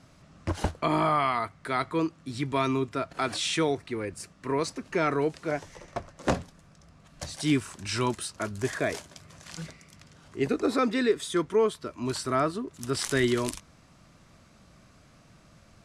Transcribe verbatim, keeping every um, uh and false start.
А, как он ебануто отщелкивается. Просто коробка. Стив Джобс, отдыхай. И тут на самом деле все просто. Мы сразу достаем